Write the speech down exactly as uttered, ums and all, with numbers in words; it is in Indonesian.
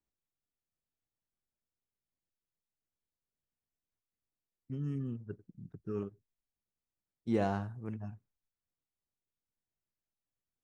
Hmm, bet- betul. Iya, benar.